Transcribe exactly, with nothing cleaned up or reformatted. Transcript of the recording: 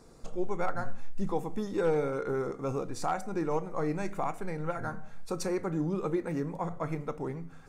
gruppe hver gang. De går forbi øh, hvad hedder det, sekstende del ottende og ender i kvartfinalen hver gang. Så taber de ud og vinder hjemme og, og henter point.